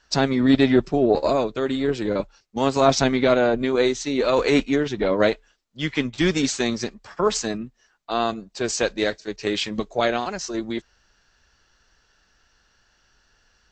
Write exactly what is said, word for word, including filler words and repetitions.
time you redid your pool? Oh, thirty years ago. When was the last time you got a new A C? Oh, eight years ago, right? You can do these things in person um, to set the expectation, but quite honestly, we've